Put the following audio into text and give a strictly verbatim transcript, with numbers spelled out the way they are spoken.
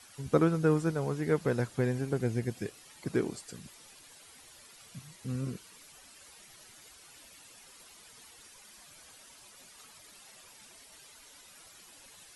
Tal vez no te guste la música, pero la experiencia es lo que hace que te, que te guste. Mm,